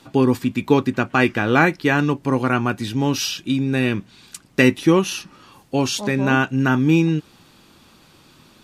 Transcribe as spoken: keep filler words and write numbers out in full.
απορροφητικότητα πάει καλά και αν ο προγραμματισμός είναι τέτοιος ώστε uh-huh. να, να μην